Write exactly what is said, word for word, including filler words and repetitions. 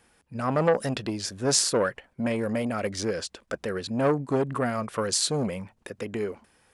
Nominal entities of this sort may or may not exist, but there is no good ground for assuming that they do.